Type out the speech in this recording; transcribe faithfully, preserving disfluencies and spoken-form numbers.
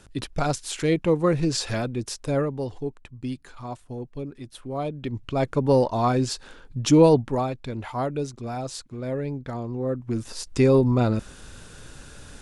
It passed straight over his head, its terrible hooked beak half open, its wide, implacable eyes, jewel bright and hard as glass, glaring downward with still menace.